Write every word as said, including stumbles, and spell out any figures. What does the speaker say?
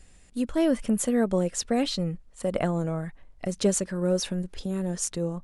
"You play with considerable expression," said Eleanor, as Jessica rose from the piano stool.